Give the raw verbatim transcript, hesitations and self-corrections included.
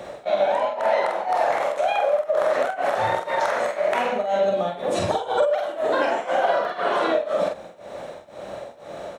I love the microphone.